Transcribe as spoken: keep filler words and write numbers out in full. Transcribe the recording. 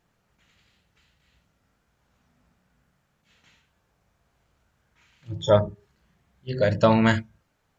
अच्छा, ये करता हूँ मैं।